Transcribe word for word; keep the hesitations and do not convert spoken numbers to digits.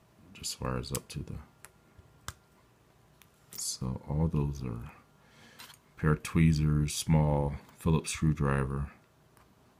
just fires up to the, so all those are a pair of tweezers, small Phillips screwdriver,